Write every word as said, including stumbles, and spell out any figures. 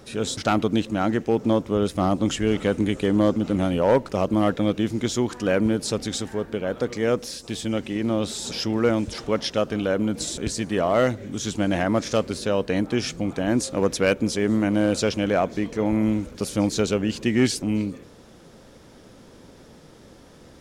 das Standort nicht mehr angeboten hat, weil es Verhandlungsschwierigkeiten gegeben hat mit dem Herrn Jauch. Da hat man Alternativen gesucht. Leibniz hat sich sofort bereit erklärt. Die Synergien aus Schule und Sportstadt in Leibniz ist ideal. Das ist meine Heimatstadt, das ist sehr authentisch, Punkt eins. Aber zweitens eben eine sehr schnelle Abwicklung, das für uns sehr, sehr wichtig ist. Und